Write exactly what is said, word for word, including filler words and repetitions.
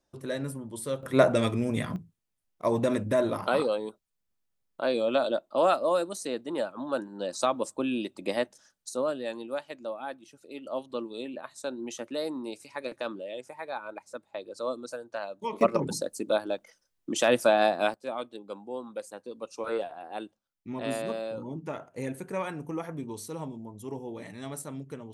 تلاقي الناس بتبص لك، لا ده مجنون يا عم، او ده متدلع. ايوه ايوه ايوه. لا لا، هو هو بص، هي الدنيا عموما صعبه في كل الاتجاهات، سواء يعني الواحد لو قاعد يشوف ايه الافضل وايه الاحسن، مش هتلاقي ان في حاجه كامله، يعني في حاجه على حساب حاجه، سواء مثلا انت هو اكيد بتتغرب طبعا. بس هتسيب اهلك، مش عارف ه- هتقعد جنبهم بس هتقبض شويه اقل. ما بالظبط، ما آه. هو انت، هي الفكره بقى ان كل واحد بيبص لها من منظوره هو. يعني انا مثلا ممكن ابص